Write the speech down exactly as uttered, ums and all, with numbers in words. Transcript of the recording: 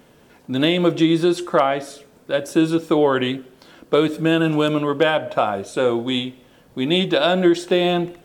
In the name of Jesus Christ, that's His authority, both men and women were baptized. So we, we need to understand